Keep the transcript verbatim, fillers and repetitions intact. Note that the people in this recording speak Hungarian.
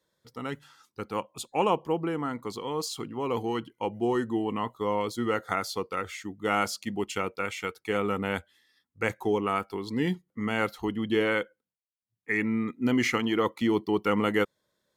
Tehát az alapproblémánk az az, hogy valahogy a bolygónak az üvegházhatású gáz kibocsátását kellene bekorlátozni, mert hogy ugye én nem is annyira Kiotót emleget,